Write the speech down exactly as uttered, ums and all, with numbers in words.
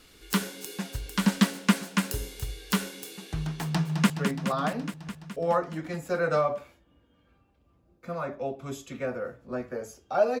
Straight line, or you can set it up kind of like all pushed together like this. I like